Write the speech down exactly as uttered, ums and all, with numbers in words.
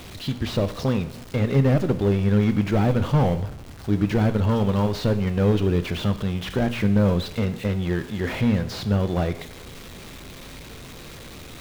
to keep yourself clean. And inevitably, you know, you'd be driving home, we'd be driving home, and all of a sudden your nose would itch or something. You'd scratch your nose, and, and your, your hands smelled like